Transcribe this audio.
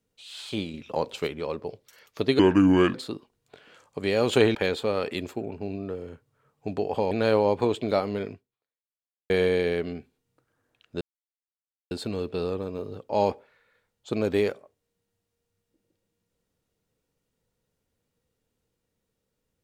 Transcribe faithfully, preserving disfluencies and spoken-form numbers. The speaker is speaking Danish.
helt åndssvagt i Aalborg. For det gør det jo altid. Og vi er jo så helt passer infoen, hun, øh, hun bor her. Hun er jo oppe hos en gang imellem. Øh, ned til noget bedre dernede. Og sådan er det.